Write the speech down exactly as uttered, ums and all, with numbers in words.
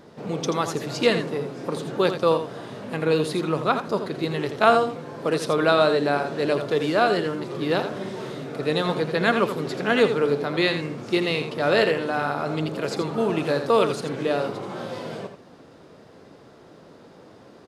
Mucho más eficiente, por supuesto, en reducir los gastos que tiene el Estado, por eso hablaba de la, de la austeridad, de la honestidad que tenemos que tener los funcionarios, pero que también tiene que haber en la administración pública de todos los empleados.